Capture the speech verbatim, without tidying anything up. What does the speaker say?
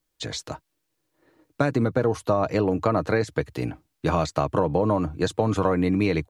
Päätimme perustaa Ellun Kanat Respektin ja haastaa pro bonon ja sponsoroinnin mielikuvia